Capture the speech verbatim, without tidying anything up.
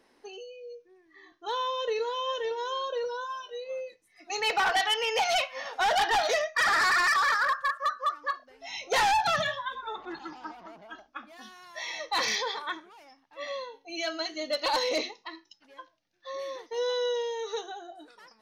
Lari, lari, lari, lari. Ini banget ini nih. Oh, tadi. Ya. Ya. Iya, masih ada kali.